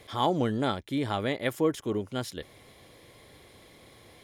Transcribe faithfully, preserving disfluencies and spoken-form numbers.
हांव म्हणना की हांवें एफर्ट्स करूंक नासले.